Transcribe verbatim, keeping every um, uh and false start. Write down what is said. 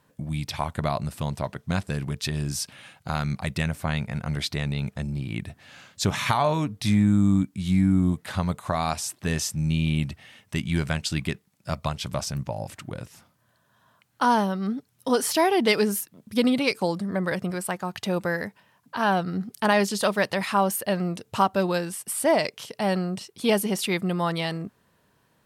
we talk about in the philanthropic method, which is um, identifying and understanding a need. So how do you come across this need that you eventually get a bunch of us involved with? Um, well, it started, it was beginning to get cold. Remember, I think it was like October. Um, and I was just over at their house and Papa was sick and he has a history of pneumonia and